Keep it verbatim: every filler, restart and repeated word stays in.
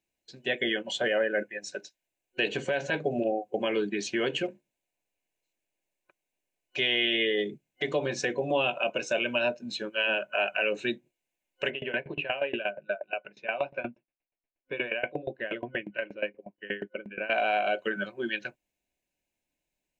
Sentía que yo no sabía bailar bien salsa. De hecho, fue hasta como, como a los dieciocho que, que comencé como a, a prestarle más atención a, a, a los ritmos. Porque yo la escuchaba y la, la, la apreciaba bastante, pero era como que algo mental, ¿sabes? Como que aprender a, a coordinar los movimientos